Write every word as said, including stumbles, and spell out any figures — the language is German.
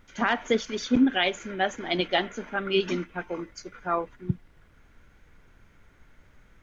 tatsächlich hinreißen lassen, eine ganze Familienpackung zu kaufen.